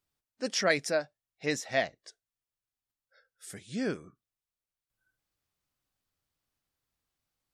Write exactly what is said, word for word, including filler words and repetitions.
The traitor his head. For you,